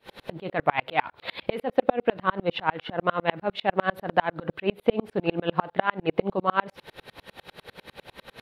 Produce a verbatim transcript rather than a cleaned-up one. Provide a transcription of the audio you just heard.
करवाया गया। इस अवसर पर प्रधान विशाल शर्मा, वैभव शर्मा, सरदार गुरप्रीत सिंह, सुनील मल्होत्रा, नितिन कुमार,